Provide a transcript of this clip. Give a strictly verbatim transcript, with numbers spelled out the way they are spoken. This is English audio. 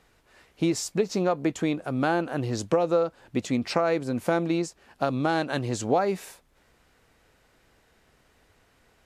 He is splitting up between a man and his brother, between tribes and families, a man and his wife.